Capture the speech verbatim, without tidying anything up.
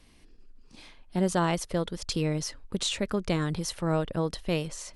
and his eyes filled with tears, which trickled down his furrowed old face.